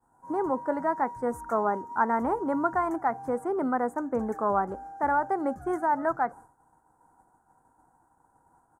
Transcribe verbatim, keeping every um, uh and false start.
ని ముక్కలుగా కట్ చేసుకోవాలి. అలానే నిమ్మకాయని కట్ చేసి నిమ్మరసం పిండుకోవాలి. తర్వాత మిక్సీ జార్లో కట్